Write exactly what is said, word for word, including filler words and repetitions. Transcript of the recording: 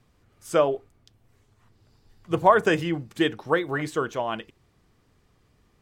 So, the part that he did great research on